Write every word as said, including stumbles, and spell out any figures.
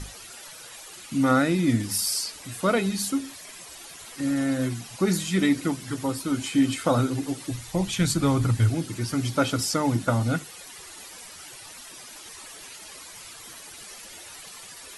Mas, fora isso, é, coisas de direito que eu, que eu posso te, te falar. O- o- Qual que tinha sido a outra pergunta? Questão de taxação e tal, né?